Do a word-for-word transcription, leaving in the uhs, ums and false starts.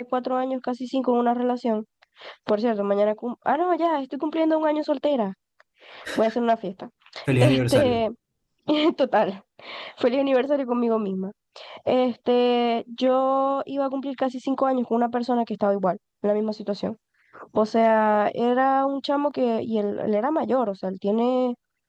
cuatro años, casi cinco en una relación. Por cierto, mañana... cum- Ah, no, ya, estoy cumpliendo un año soltera. Voy a hacer una fiesta. Feliz aniversario. Este, total, feliz aniversario conmigo misma. Este, yo iba a cumplir casi cinco años con una persona que estaba igual, en la misma situación. O sea, era un chamo que, y él, él era mayor, o sea, él tiene